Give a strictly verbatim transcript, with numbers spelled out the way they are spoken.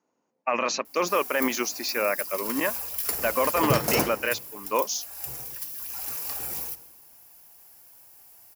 Els receptors del Premi Justícia de Catalunya, d'acord amb l'article tres punt dos,